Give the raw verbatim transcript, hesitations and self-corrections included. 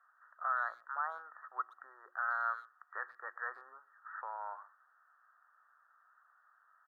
Alright, mine would be um just get ready for